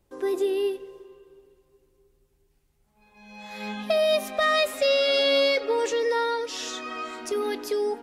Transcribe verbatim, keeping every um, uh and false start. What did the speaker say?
И спаси, Боже наш, тетю